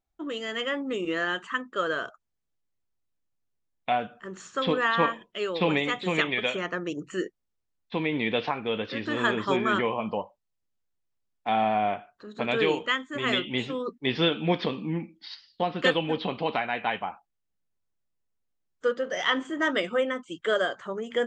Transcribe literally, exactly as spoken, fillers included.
著名的那个女的唱歌的，呃，很瘦出出啦。哎呦，出我一下名子出名女的想不起她的名字。出名女的唱歌的其对对，很实红是啊。有很多，呃，对对对，可能就但是还有你你你是出，你是木村，嗯，算是叫做跟木村拓哉那一代吧？对对对，安室奈美惠那几个的同一个